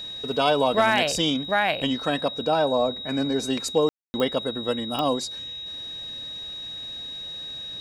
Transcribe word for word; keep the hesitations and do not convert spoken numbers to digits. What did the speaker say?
for the dialogue right, in the next scene, right. and you crank up the dialogue, and then there's the explosion, you wake up everybody in the house.